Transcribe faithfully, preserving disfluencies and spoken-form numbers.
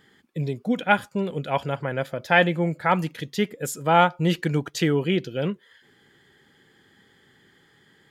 In den Gutachten und auch nach meiner Verteidigung kam die Kritik, es war nicht genug Theorie drin.